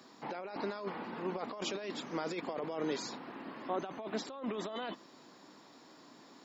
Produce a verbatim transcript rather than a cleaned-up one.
دولت نو رو به کار شده، هیچ مزه کاروبار نیست. در پاکستان روزانه